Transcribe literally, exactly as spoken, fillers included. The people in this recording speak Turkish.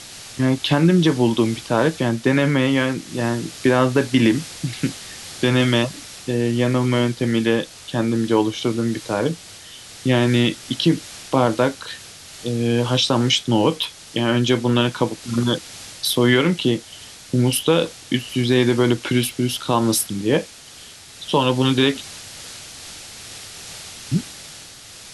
Yani kendimce bulduğum bir tarif. Yani denemeye yön- yani biraz da bilim, deneme, e, yanılma yöntemiyle kendimce oluşturduğum bir tarif. Yani iki bardak e, haşlanmış nohut. Yani önce bunların kabuklarını soyuyorum ki humusta üst yüzeyde böyle pürüz pürüz kalmasın diye. Sonra bunu direkt